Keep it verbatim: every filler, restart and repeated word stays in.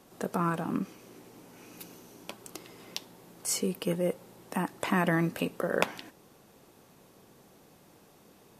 the bottom to give it that pattern paper.